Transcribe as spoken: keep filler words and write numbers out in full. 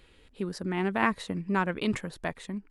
He was a man of action, not of introspection.